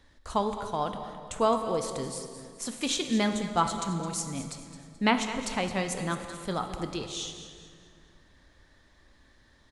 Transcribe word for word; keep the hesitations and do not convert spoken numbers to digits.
cold cod, twelve oysters, sufficient melted butter to moisten it, mashed potatoes enough to fill up the dish.